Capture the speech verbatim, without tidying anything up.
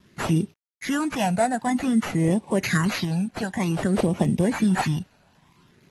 七、使用简单的关键词或查询就可以搜索很多信息。